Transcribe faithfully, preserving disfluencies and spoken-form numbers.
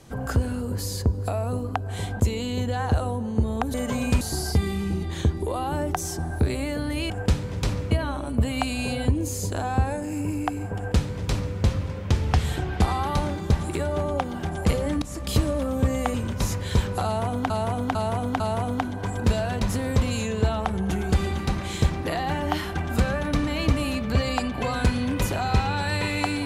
Close, oh, did I almost see what's really on the inside? All your insecurities, all, all, all, all the dirty laundry never made me blink one time.